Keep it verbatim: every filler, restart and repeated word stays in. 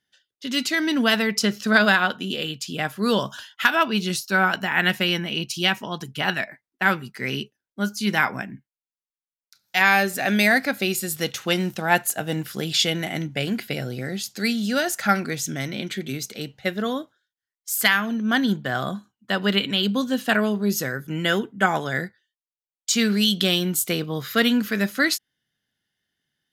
to determine whether to throw out the A T F rule. How about we just throw out the N F A and the A T F altogether? That would be great. Let's do that one. As America faces the twin threats of inflation and bank failures, three U S congressmen introduced a pivotal sound money bill that would enable the Federal Reserve note dollar to regain stable footing for the first